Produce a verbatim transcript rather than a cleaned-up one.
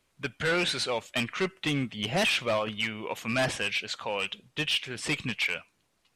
The process of encrypting the hash value of a message is called digital signature.